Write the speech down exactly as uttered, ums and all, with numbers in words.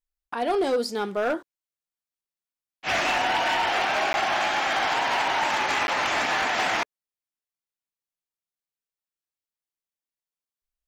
I don't know his number.